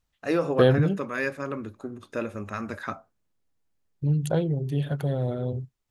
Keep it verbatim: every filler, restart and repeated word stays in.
ايوه، هو الحاجة فاهمني؟ الطبيعية فعلا بتكون مختلفة، انت عندك حق. مم، أيوة دي حاجة